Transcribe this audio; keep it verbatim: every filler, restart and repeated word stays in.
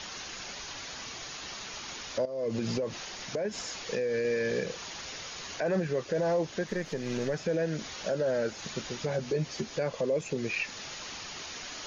اه بالظبط. بس آه انا مش بقتنع قوي بفكره ان مثلا انا كنت مصاحب بنت سبتها خلاص ومش